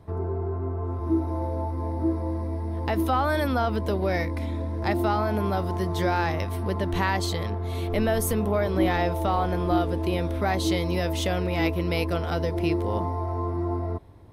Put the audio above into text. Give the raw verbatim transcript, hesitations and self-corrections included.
I've fallen in love with the work. I've fallen in love with the drive, with the passion, and most importantly, I have fallen in love with the impression you have shown me I can make on other people.